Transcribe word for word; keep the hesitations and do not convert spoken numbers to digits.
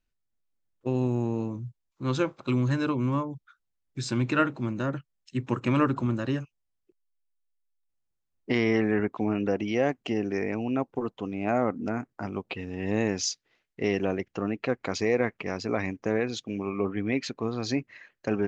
o no sé, algún género nuevo que usted me quiera recomendar y por qué me lo recomendaría. Eh, le recomendaría que le dé una oportunidad, ¿verdad? A lo que es eh, la electrónica casera que hace la gente a veces, como los remixes o cosas así. Tal vez